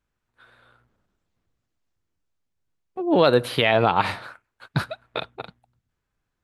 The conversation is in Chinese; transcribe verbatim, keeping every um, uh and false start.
我的天呐！